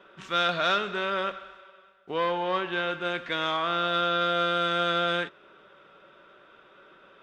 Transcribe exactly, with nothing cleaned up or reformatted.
فهدى ووجدك عائلا